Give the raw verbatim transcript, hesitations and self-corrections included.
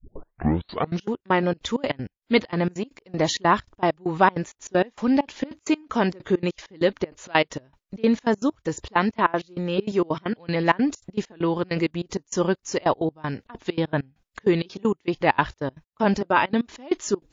Notturen. Mit einem Sieg in der Schlacht bei Bouvines zwölfhundertvierzehn konnte König Philipp der Zweite den Versuch des Plantagenet Johann ohne Land, die verlorenen Gebiete zurückzuerobern, abwehren. König Ludwig der Achte konnte bei einem Feldzug